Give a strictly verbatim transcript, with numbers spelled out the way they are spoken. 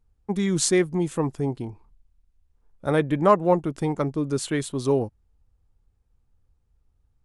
You saved me from thinking, and I did not want to think until this race was over.